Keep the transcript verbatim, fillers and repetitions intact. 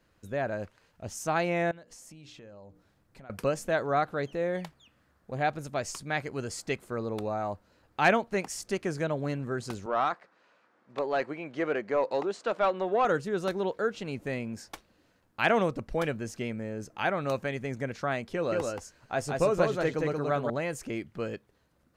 Is that a, a cyan seashell? Can I bust that rock right there? What happens if I smack it with a stick for a little while? I don't think stick is going to win versus rock. But, like, we can give it a go. Oh, there's stuff out in the water, too. There's, like, little urchin-y things. I don't know what the point of this game is. I don't know if anything's going to try and kill us. Kill us. I suppose I, suppose I should I take should a look take around the landscape, but